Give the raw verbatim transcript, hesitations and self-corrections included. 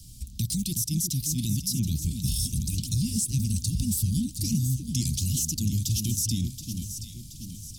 Da kommt jetzt dienstags wieder Metzenwürfel. Ach, und dank ihr ist er wieder top in Form? Genau, die entlastet und unterstützt ihn.